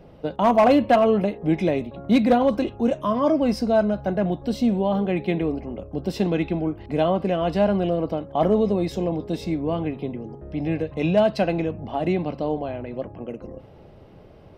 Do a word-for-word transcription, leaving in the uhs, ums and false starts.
ആ വളയിട്ട ആളുടെ വീട്ടിലായിരിക്കും. ഈ ഗ്രാമത്തിൽ ഒരു ആറു വയസ്സുകാരന് തന്റെ മുത്തശ്ശി വിവാഹം കഴിക്കേണ്ടി വന്നിട്ടുണ്ട്. മുത്തശ്ശൻ മരിക്കുമ്പോൾ ഗ്രാമത്തിലെ ആചാരം നിലനിർത്താൻ അറുപത് വയസ്സുള്ള മുത്തശ്ശി വിവാഹം കഴിക്കേണ്ടി വന്നു. പിന്നീട് എല്ലാ ചടങ്ങിലും ഭാര്യയും ഭർത്താവുമായാണ് ഇവർ പങ്കെടുക്കുന്നത്.